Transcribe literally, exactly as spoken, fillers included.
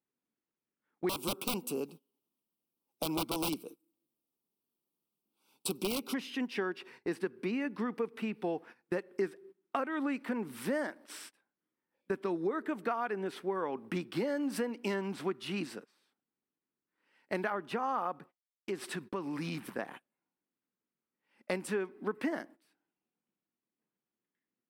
We've repented and we believe it. To be a Christian church is to be a group of people that is utterly convinced that the work of God in this world begins and ends with Jesus. And our job is to believe that and to repent.